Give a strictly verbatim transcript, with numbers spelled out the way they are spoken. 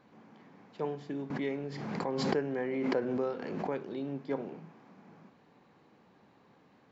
Cheong Soo Pieng, Constance Mary Turnbull and Quek Ling Kiong